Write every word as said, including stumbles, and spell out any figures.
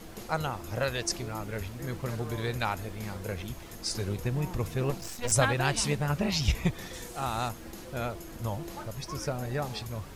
a na Hradeckém nádraží, mimochodem obě dvě nádherný nádraží, sledujte můj profil zavináč Svět nádraží. A no, chápeš to, co já nedělám všechno.